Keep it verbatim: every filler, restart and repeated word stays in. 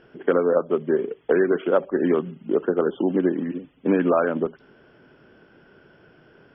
kaleba hadda dee ayaga shacabka iyo dadka kale isugu mid yihiin inay laayaan dadka